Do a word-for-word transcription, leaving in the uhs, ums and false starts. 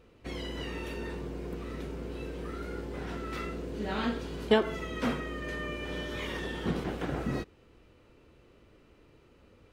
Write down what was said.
Is it on? Yep.